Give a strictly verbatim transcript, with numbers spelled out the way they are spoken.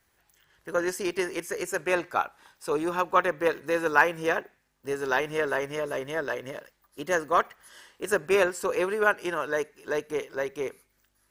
because you see it is it's a, it's a bell curve. So you have got a bell, there is a line here, there is a line here, line here, line here, line here. It has got, it's a bell. So everyone, you know, like like a like a